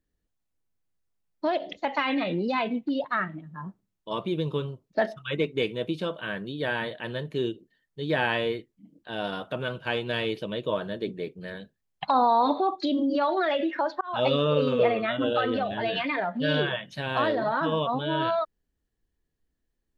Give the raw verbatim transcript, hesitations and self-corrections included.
เฮ้ยสไตล์ไหนนิยายที่พี่อ่านนะคะอ๋อพี่เป็นคนสมัยเด็กๆเนี่ยพี่ชอบอ่านนิยายอันนั้นคือนิยายเอ่อกำลังภายในสมัยก่อนนะเด็กๆนะอ๋อพวกกิมยงอะไรที่เขาชอเออบไอ้ไอ้อะไรเออนะมังกรหยอย่างนั้นน่ะกอะไรเงี้ยน่ะเหรอพี่ใช่ใช่อ๋อเหรอผมชอบอ๋อมาก